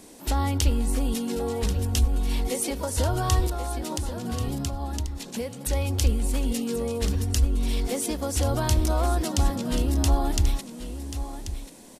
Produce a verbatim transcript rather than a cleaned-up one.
Fine Lizio, this is for so long. Let's ain't Lizio, this is for so long.